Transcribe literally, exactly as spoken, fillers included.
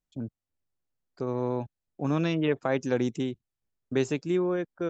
तो उन्होंने ये फाइट लड़ी थी। बेसिकली वो एक